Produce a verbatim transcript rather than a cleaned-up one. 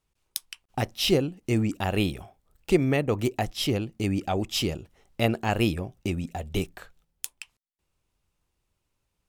Achiel ewi ariyo kimedo gi achiel ewi auchiel en ariyo ewi adek.